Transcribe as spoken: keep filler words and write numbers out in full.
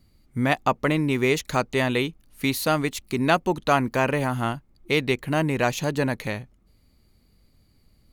ਮੈਂ ਆਪਣੇ ਨਿਵੇਸ਼ ਖਾਤਿਆਂ ਲਈ ਫ਼ੀਸਾਂ ਵਿੱਚ ਕਿੰਨਾ ਭੁਗਤਾਨ ਕਰ ਰਿਹਾ ਹਾਂ, ਇਹ ਦੇਖਣਾ ਨਿਰਾਸ਼ਾਜਨਕ ਹੈ।